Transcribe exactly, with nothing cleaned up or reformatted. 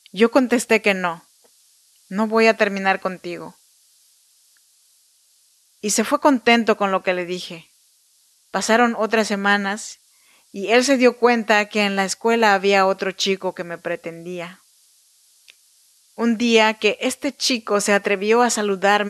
Yo contesté que no, no voy a terminar contigo. Y se fue contento con lo que le dije. Pasaron otras semanas y él se dio cuenta que en la escuela había otro chico que me pretendía. Un día que este chico se atrevió a saludarme